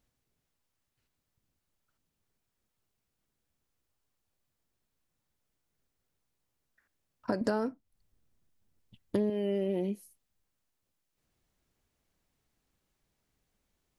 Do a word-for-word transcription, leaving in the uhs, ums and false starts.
好的，嗯，